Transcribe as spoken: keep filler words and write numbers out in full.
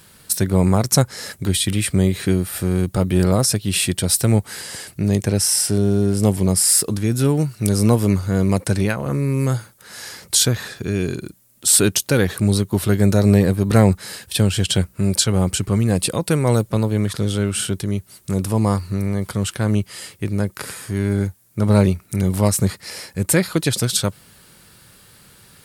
marca. Gościliśmy ich w pubie Las jakiś czas temu. No i teraz znowu nas odwiedzą z nowym materiałem. Trzech z czterech muzyków legendarnej Ewy Braun wciąż jeszcze trzeba przypominać o tym, ale panowie myślę, że już tymi dwoma krążkami jednak nabrali własnych cech, chociaż też trzeba